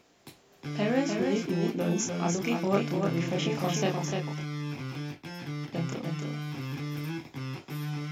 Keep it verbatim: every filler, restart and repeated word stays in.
Parents who live in Woodlands are looking forward to the refreshing concept of dental.